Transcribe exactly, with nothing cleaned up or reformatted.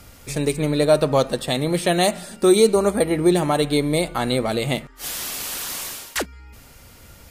देखने मिलेगा, तो बहुत अच्छा एनिमेशन है। तो ये दोनों फेटेड व्हील हमारे गेम में आने वाले हैं।